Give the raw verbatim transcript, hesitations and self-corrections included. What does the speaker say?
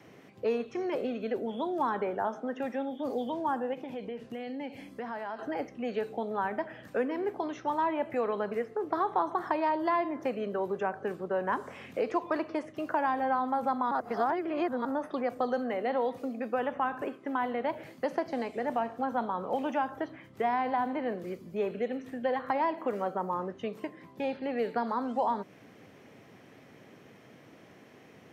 Eğitimle ilgili uzun vadeli, aslında çocuğunuzun uzun vadedeki hedeflerini ve hayatını etkileyecek konularda önemli konuşmalar yapıyor olabilirsiniz. Daha fazla hayaller niteliğinde olacaktır bu dönem. E, çok böyle keskin kararlar alma zamanı, nasıl yapalım, neler olsun gibi böyle farklı ihtimallere ve seçeneklere bakma zamanı olacaktır. Değerlendirin diyebilirim sizlere, hayal kurma zamanı çünkü keyifli bir zaman bu an.